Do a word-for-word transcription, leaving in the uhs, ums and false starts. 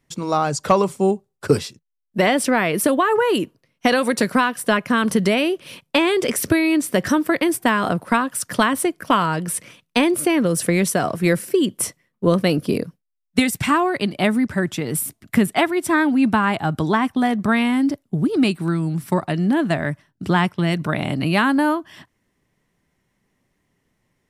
personalized, colorful cushion. That's right. So why wait? Head over to crocs dot com today and experience the comfort and style of Crocs classic clogs and sandals for yourself. Your feet will thank you. There's power in every purchase because every time we buy a Black-led brand, we make room for another Black-led brand. And y'all know